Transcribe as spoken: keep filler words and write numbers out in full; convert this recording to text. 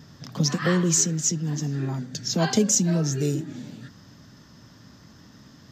because they always send signals and alarms. So I take signals there.